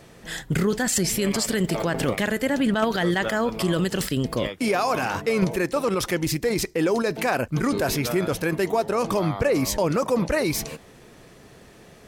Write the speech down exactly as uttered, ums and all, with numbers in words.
Ruta seiscientos treinta y cuatro, carretera Bilbao-Galdakao, kilómetro cinco. Y ahora, entre todos los que visitéis el Outlet Car Ruta seiscientos treinta y cuatro, compréis o no compréis,